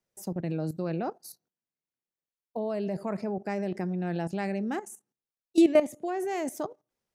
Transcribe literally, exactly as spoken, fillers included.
sobre los duelos, o el de Jorge Bucay del Camino de las Lágrimas. Y después de eso,